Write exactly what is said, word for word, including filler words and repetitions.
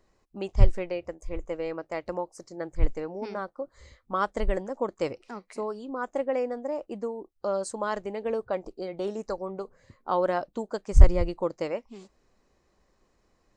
ಮಿಥೈಲ್ಫೆಡೇಟ್ ಅಂತ ಹೇಳ್ತೇವೆ, ಮತ್ತೆ ಅಟಮೋಕ್ಸಿಟಿನ್ ಅಂತ ಹೇಳ್ತೇವೆ, ಮೂರ್ನಾಲ್ಕು ಮಾತ್ರೆಗಳನ್ನ ಕೊಡ್ತೇವೆ. ಸೊ ಈ ಮಾತ್ರೆಗಳೇನಂದ್ರೆ ಇದು ಸುಮಾರು ದಿನಗಳು ಕಂಟಿ ಡೈಲಿ ತಗೊಂಡು ಅವರ ತೂಕಕ್ಕೆ ಸರಿಯಾಗಿ ಕೊಡ್ತೇವೆ.